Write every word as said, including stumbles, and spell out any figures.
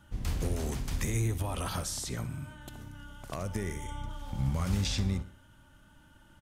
ఓ దేవ రహస్యం, అదే మనిషిని